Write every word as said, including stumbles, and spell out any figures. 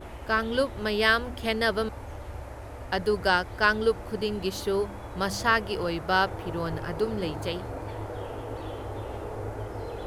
ꯀꯥꯡꯂꯨꯞ ꯃꯌꯥꯝ ꯈꯦꯟꯅꯕ ꯑꯗꯨꯒ ꯀꯥꯡꯂꯨꯞ ꯈꯨꯗꯤꯡꯒꯤꯁꯨ ꯃꯁꯥꯒꯤ ꯑꯣꯏꯕ ꯐꯤꯔꯣꯟ ꯑꯗꯨꯝ ꯂꯩꯖꯩ꯫